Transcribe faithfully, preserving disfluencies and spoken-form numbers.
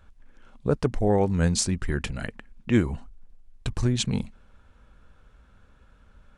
Let the poor old men sleep here tonight. Do, to please me."